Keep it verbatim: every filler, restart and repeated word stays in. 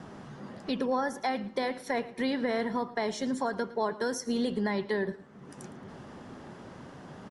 It was at that factory where her passion for the potter's wheel ignited.